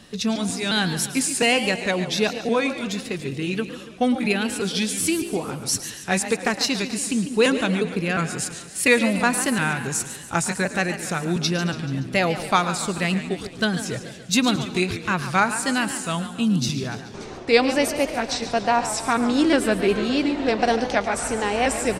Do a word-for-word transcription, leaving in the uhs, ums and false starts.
de onze anos e segue até o dia oito de fevereiro com crianças de cinco anos. A expectativa é que cinquenta mil crianças sejam vacinadas. A secretária de Saúde, Ana Pimentel, fala sobre a importância de manter a vacinação em dia. Temos a expectativa das famílias aderirem, lembrando que a vacina é segura.